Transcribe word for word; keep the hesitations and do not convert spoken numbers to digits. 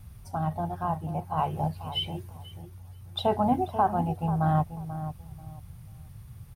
از مردان قبیله فریاد کشید: چگونه میتوانید این مرد